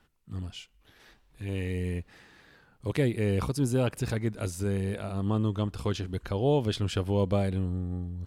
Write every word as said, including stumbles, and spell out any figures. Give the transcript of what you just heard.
ממש. אוקיי, חוץ מזה רק צריך להגיד, אז אמרנו גם את החודש שיש בקרוב, יש לנו שבוע הבא, אלינו